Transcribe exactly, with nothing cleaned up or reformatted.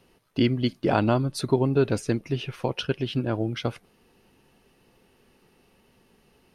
Dem liegt die Annahme zugrunde, dass sämtliche fortschrittlichen Errungenschaften